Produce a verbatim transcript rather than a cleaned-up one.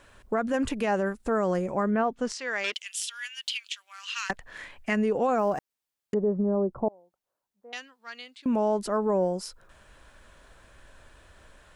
Rub them together thoroughly, or melt the cerate and stir in the tincture while hot, and the oil as it is nearly cold. Then run into molds or rolls.